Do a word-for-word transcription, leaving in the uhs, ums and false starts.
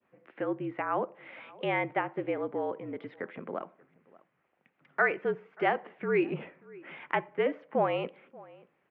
fill these out, and that's available in the description below. All right, so step three. At this point,